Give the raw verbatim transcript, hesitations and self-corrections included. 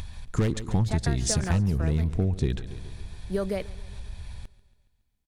Great quantities are annually imported. You'll get